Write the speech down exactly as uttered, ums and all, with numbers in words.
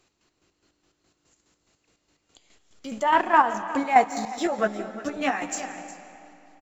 пидарас блядь ебаный блядь